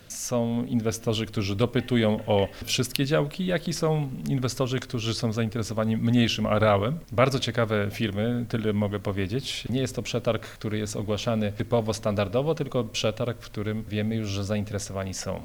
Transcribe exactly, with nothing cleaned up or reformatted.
Są inwestorzy, którzy dopytują o wszystkie działki, jak i są inwestorzy, którzy są zainteresowani mniejszym areałem. Bardzo ciekawe firmy, tyle mogę powiedzieć. Nie jest to przetarg, który jest ogłaszany typowo, standardowo, tylko przetarg, w którym wiemy już, że zainteresowani są